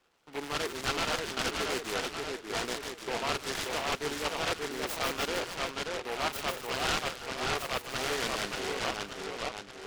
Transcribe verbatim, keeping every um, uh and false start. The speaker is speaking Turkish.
bunlara inanarak hareket ediyor. Yani dolar düştü haberi yaparak insanları, insanları dolar sat, dolar sat, dolar satmaya yönlendiriyorlar.